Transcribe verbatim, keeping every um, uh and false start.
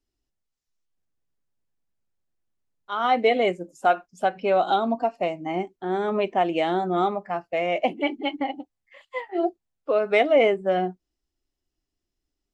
Ai, beleza. Tu sabe, tu sabe que eu amo café, né? Amo italiano, amo café. Pô, beleza.